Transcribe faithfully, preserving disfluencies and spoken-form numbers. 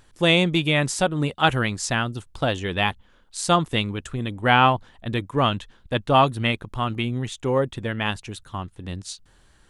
Flame began suddenly uttering sounds of pleasure, that something between a growl and a grunt that dogs make upon being restored to their master's confidence.